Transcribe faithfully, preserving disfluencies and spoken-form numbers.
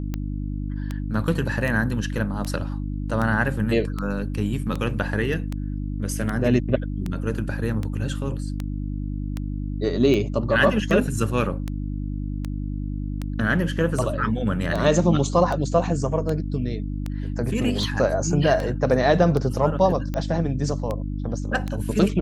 المأكولات البحرية أنا عندي مشكلة معاها بصراحة. طبعا أنا عارف إن أنت إيه؟ كيف مأكولات بحرية، بس أنا عندي لا ليه مشكلة بقى؟ في المأكولات البحرية، ما باكلهاش خالص. إيه ليه؟ طب أنا عندي جربت مشكلة في طيب؟ الزفارة. أنا عندي مشكلة في طب الزفارة عموما انا عايز يعني. افهم مصطلح مصطلح الزفاره ده جبته منين؟ انت في جبته منين؟ انت ريحة في اصل انت ريحة انت بني ادم في زفارة بتتربى ما كده. بتبقاش فاهم ان دي زفاره، عشان بس تبقى لا انت كنت في طفل